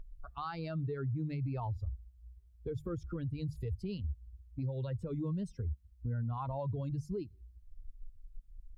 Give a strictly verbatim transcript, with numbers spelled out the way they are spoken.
I am there, you may be also. There's First Corinthians fifteen. Behold, I tell you a mystery. We are not all going to sleep,